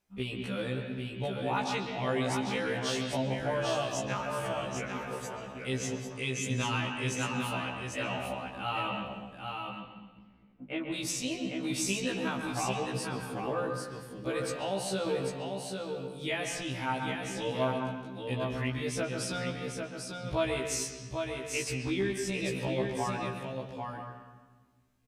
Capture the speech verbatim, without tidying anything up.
being good, being but good. watching Ari's marriage fall apart is not fun. Is is not is not fun. Is not fun. Um, um, and we've seen we've seen them have problems before, but it's also it's also yes he had yes he had in the previous episode, but it's but it's it's weird seeing it fall apart and fall apart.